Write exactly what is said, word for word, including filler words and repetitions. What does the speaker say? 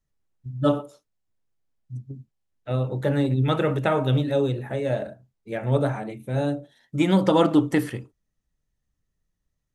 بالظبط. اه، وكان المضرب بتاعه جميل قوي الحقيقة، يعني واضح عليه، فدي نقطة برضو بتفرق.